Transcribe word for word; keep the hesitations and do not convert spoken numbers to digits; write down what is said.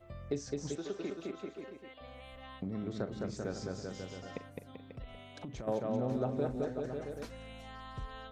Es, es justo eso que, que, que, que los artistas escuchado, no, la fe,